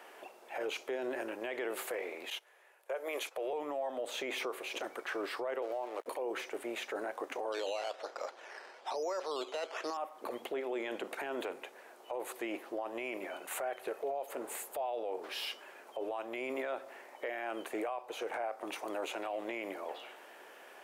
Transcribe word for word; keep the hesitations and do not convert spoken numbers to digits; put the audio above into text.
has been in a negative phase. That means below normal sea surface temperatures right along the coast of eastern equatorial Africa. However, that's not completely independent of the La Nina. In fact, it often follows a La Nina, and the opposite happens when there's an El Nino.